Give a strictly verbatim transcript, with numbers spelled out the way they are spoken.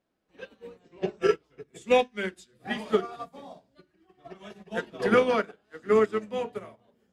Slopmütze, vliegt goed. De kleur, de kleur is een boterham.